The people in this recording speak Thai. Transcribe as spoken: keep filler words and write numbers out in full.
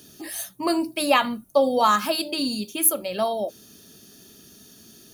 มึงเตรียมตัวให้ดีที่สุดในโลก